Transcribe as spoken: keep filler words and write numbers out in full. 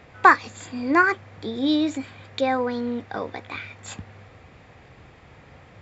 but not use going over that.